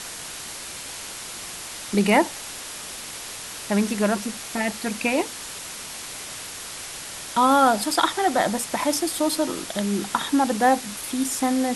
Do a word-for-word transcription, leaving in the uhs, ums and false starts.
بجد؟ طب انتي جربتي بتاعة تركيا؟ اه، صوص احمر ب- بس بحس الصوص ال- الاحمر ده فيه سنة